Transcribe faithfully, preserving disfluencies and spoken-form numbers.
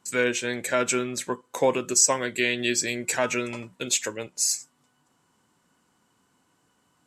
version, Cadgens recorded the song again using Cadgen instruments.